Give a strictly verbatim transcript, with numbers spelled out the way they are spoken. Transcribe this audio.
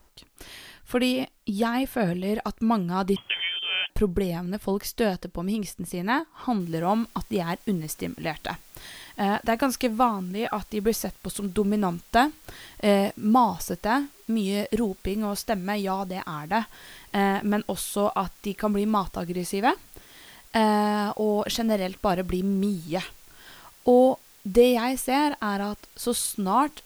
Fordi jeg føler at mange av de problemene folk støter på med hingstene sine handler om at de er understimulerte. Det er ganske vanlig at de blir sett på som dominante, masete, mye roping og stemme, ja det er det, men også at de kan bli mataggressive, og generelt bare bli mye. Og det jeg ser er at så snart